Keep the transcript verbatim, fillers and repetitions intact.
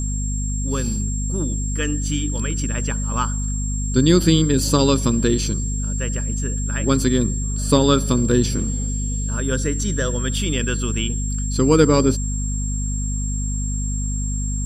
稳固根基。我们一起来讲好不好？ The new theme is solid foundation. 啊，再讲一次，来。Once again, solid foundation. 好，有谁记得我们去年的主题？ So what about this?